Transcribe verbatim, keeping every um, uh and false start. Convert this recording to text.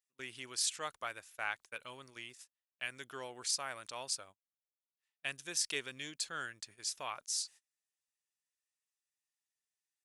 He was struck by the fact that Owen Leith and the girl were silent also, and this gave a new turn to his thoughts.